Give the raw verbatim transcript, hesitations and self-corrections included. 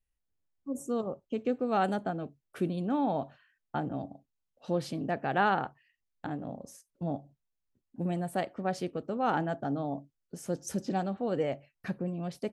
そうそう、結局はあなたの国の、あの方針だから、あのもうごめんなさい、詳しいことはあなたの そ, そちらの方で確認をして